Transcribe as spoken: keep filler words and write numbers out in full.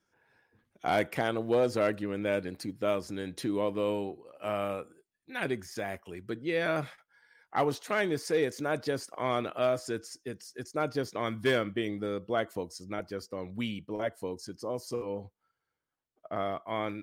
I kind of was arguing that in two thousand two, although uh, not exactly. But yeah, I was trying to say it's not just on us. It's it's it's not just on them being the black folks. It's not just on we black folks. It's also uh, on